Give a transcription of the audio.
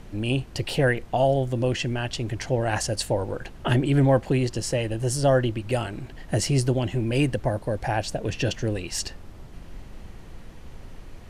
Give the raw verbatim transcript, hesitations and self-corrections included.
me to carry all of the motion matching controller assets forward. I'm even more pleased to say that this has already begun, as he's the one who made the parkour patch that was just released.